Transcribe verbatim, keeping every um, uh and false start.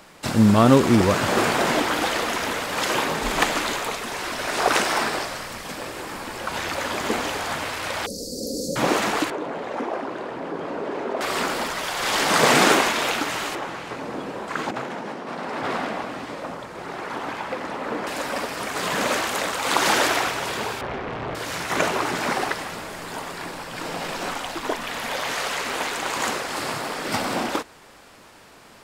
In mano iwa.